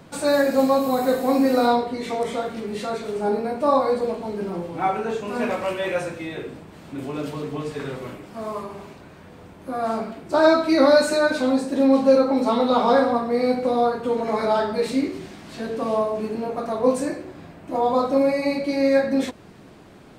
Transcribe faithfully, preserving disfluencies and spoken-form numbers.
এর জন্য তোমাকে ফোন দিলাম, কি সমস্যা কি বিষয় সেটা জানি না তো এই জন্য ফোন দিলাম। আপনি তো শুনছেন আপনার মেয়ের কাছে কি বলে বলছে এরকম। যাই হোক কি হয়েছে, স্বামী স্ত্রীর মধ্যে এরকম ঝামেলা হয়। আমার মেয়ে তো একটু মনে হয় রাগ বেশি, সে তো বিভিন্ন কথা বলছে। তো বাবা তুমি কি একদিন